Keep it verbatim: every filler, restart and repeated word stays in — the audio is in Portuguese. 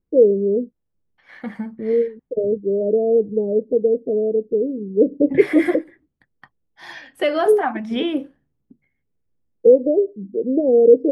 Tenho. Muitas. Eu era, na época da escola, eu era terrível. Você gostava de ir? Eu gosto. Não, era